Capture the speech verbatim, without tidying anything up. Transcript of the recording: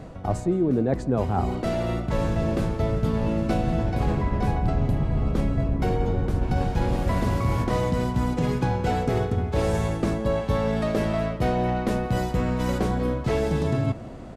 I'll see you in the next know-how.